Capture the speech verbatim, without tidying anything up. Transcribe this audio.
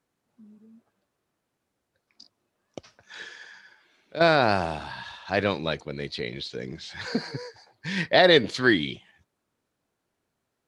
Ah, I don't like when they change things. And in three,